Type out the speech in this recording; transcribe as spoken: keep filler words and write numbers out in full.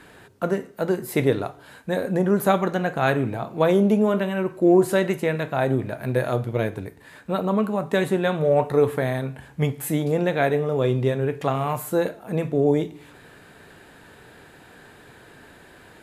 അത് അത് ശരിയല്ല. നിരുത്സാഹപ്പെടുത്തേണ്ട കാര്യമില്ല. വൈൻഡിങ് കൊണ്ട് അങ്ങനെ ഒരു കോഴ്സായിട്ട് ചെയ്യേണ്ട കാര്യമില്ല എൻ്റെ അഭിപ്രായത്തിൽ. നമുക്ക് അത്യാവശ്യമില്ല മോട്ടർ, ഫാൻ, മിക്സി ഇങ്ങനെയുള്ള കാര്യങ്ങൾ വൈൻഡ് ചെയ്യാൻ ഒരു ക്ലാസ്സിന് പോയി